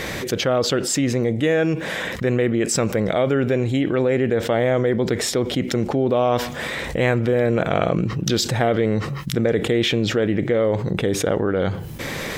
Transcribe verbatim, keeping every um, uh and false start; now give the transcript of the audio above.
If the child starts seizing again, then maybe it's something other than heat related if I am able to still keep them cooled off, and then um, just having the medications ready to go in case that were to